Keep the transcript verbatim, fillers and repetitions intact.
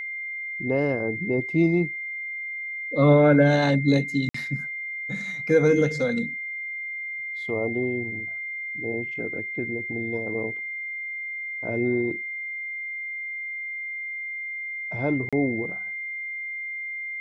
لاعب لاتيني. اه لاعب لاتيني. كده فاضل لك سؤالين. سؤالين. ماشي، أتأكد لك من اللعبة أهو. هل هل هو